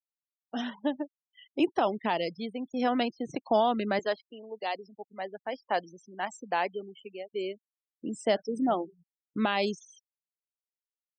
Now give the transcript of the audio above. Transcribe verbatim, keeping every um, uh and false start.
Então, cara, dizem que realmente se come, mas acho que em lugares um pouco mais afastados. Assim, na cidade eu não cheguei a ver insetos, não. Mas